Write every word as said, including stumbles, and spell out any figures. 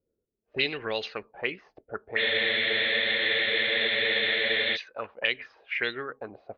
Thin rolls of paste prepared of eggs, sugar and saffron.